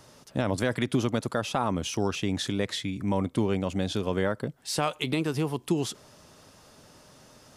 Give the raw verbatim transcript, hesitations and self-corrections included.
Ja, want werken die tools ook met elkaar samen? Sourcing, selectie, monitoring als mensen er al werken? Zou, ik denk dat heel veel tools